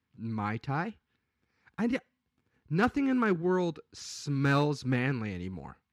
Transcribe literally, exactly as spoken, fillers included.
Mai Tai? I, nothing in my world smells manly anymore.